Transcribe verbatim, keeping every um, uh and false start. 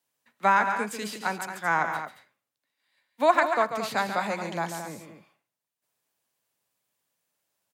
wagten sich ans Grab. Wo hat Gott dich scheinbar hängen lassen?